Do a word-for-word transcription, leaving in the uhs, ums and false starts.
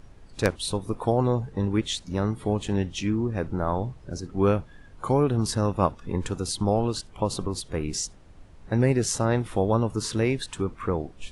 depths of the corner in which the unfortunate Jew had now, as it were, coiled himself up into the smallest possible space, and made a sign for one of the slaves to approach.